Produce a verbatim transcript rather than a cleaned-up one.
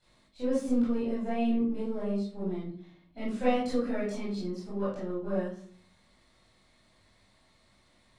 She was simply a vain, middle-aged woman, and Frere took her attentions for what they were worth.